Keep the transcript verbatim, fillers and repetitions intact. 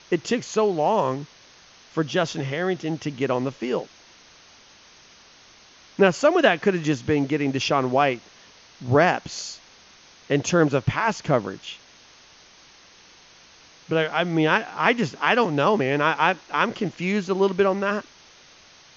it took so long for Justin Harrington to get on the field. Now, some of that could have just been getting Deshaun White reps in terms of pass coverage. But I, I mean, I, I just, I don't know, man. I, I, I'm confused a little bit on that.